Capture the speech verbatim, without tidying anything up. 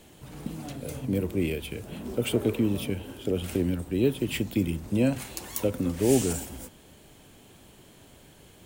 мероприятия. Так что, как видите, сразу три мероприятия, четыре дня, так надолго.